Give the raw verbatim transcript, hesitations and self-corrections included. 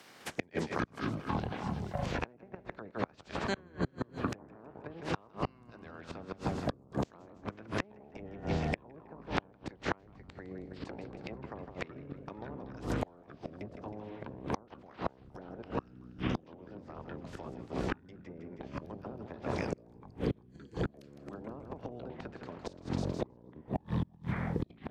in improve? And I think that's a great question. There have been some, and there are some that have been tried, but the thing is, it always comes back to trying to create, to make improv be a monolith, or its own art form, rather than always other fun, eating, uneventful. We're not beholden to the concept.